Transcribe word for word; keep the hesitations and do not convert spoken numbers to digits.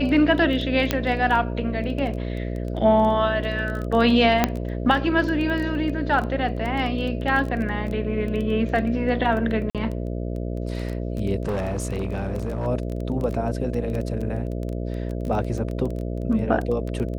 एक दिन का तो ऋषिकेश हो जाएगा राफ्टिंग का, ठीक है। और वही है, बाकी मसूरी वसूरी तो जाते रहते हैं, ये क्या करना है डेली डेली, यही सारी चीज़ें ट्रैवल करनी है। ये तो है, सही कहा वैसे। और तू बता आजकल तेरा क्या चल रहा है? बाकी सब तो मेरा तो अब छुट्टी